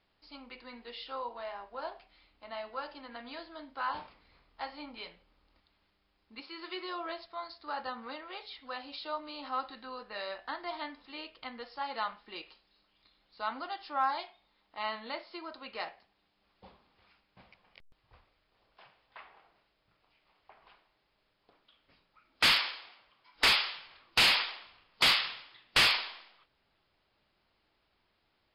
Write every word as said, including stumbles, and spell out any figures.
between the show where I work and I work in an amusement park as Indian. This is a video response to Adam Winrich, where he showed me how to do the underhand flick and the sidearm flick. So I'm gonna try and let's see what we get.